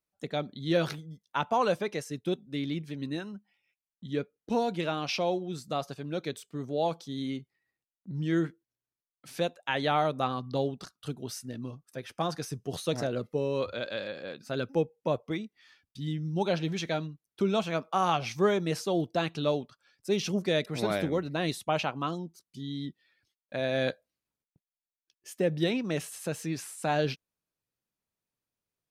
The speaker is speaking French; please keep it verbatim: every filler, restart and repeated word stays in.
t'es comme, y a, à part le fait que c'est toutes des leads féminines, il n'y a pas grand-chose dans ce film-là que tu peux voir qui est mieux fait ailleurs dans d'autres trucs au cinéma. Fait que je pense que c'est pour ça que ouais. ça l'a pas euh, ça l'a pas popé. Puis moi, quand je l'ai vu, j'étais comme, tout le long, j'étais comme, ah, je veux aimer ça autant que l'autre. Tu sais, je trouve que Kristen ouais. Stewart, dedans, est super charmante, puis euh, c'était bien, mais ça, c'est, ça